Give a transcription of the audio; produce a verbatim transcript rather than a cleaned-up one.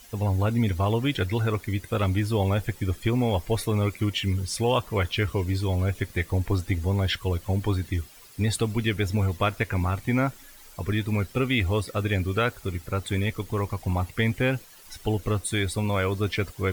Volám Vladimír Valovič a dlhé roky vytváram vizuálne efekty do filmov a posledné roky učím Slovákov a Čechov vizuálne efekty a kompozitík v online škole Kompozitív. Dnes to bude bez môjho parťaka Martina a bude tu môj prvý host Adrian Dudák, ktorý pracuje niekoľko rokov ako matte painter, spolupracuje so mnou aj od začiatku